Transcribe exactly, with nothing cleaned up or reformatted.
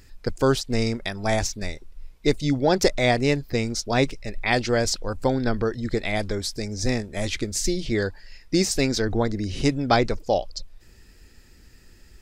the first name and last name. If you want to add in things like an address or phone number, you can add those things in. As you can see here, these things are going to be hidden by default.